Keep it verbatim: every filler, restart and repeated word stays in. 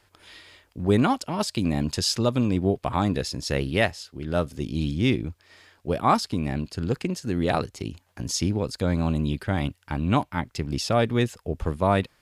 We're not asking them to slovenly walk behind us and say, yes, we love the E U. We're asking them to look into the reality and see what's going on in Ukraine and not actively side with or provide